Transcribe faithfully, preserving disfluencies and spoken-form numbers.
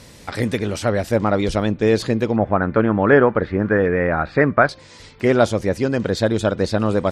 La gente que lo sabe hacer maravillosamente es gente como Juan Antonio Molero, presidente de, de ASEMPAS, que es la Asociación de Empresarios Artesanos de